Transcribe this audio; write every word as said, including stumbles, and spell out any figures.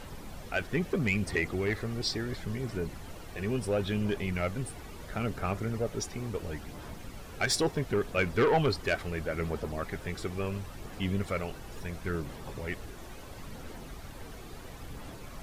I think the main takeaway from this series for me is that anyone's legend, you know, I've been kind of confident about this team, but like, I still think they're like they're almost definitely better than what the market thinks of them, even if I don't think they're quite